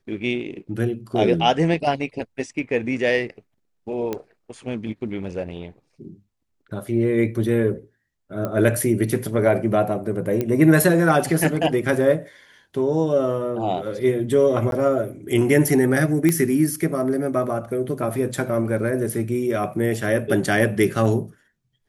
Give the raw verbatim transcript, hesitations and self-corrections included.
क्योंकि बिल्कुल। अगर आधे में कहानी खत्म इसकी कर दी जाए, वो उसमें बिल्कुल भी मजा नहीं है। काफी ये एक मुझे अ, अलग सी विचित्र प्रकार की बात आपने बताई, लेकिन वैसे अगर आज के समय पे देखा जाए तो हाँ अ, ये जो हमारा इंडियन सिनेमा है वो भी सीरीज के मामले में बा, बात करूँ तो काफी अच्छा काम कर रहा है। जैसे कि आपने शायद बिल्कुल। पंचायत देखा हो।